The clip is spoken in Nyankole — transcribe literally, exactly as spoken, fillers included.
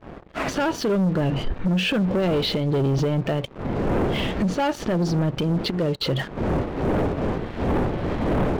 Nsasira Omugabe mushusha nikwo yayeshengyerize entare. Nsasira buzima tindikigarukira.